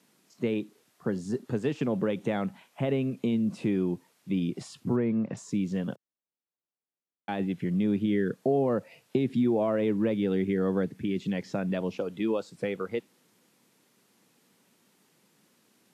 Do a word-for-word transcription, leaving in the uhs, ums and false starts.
State pos- positional breakdown heading into the spring season. Guys, if you're new here or if you are a regular here over at the P H N X Sun Devil Show, do us a favor, hit